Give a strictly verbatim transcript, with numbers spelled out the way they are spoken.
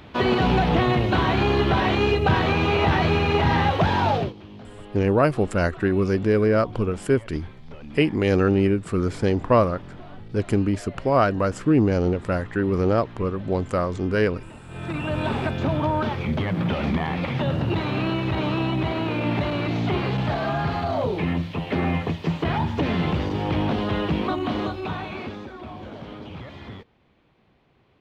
In a rifle factory with a daily output of fifty, eight men are needed for the same product that can be supplied by three men in a factory with an output of one thousand daily.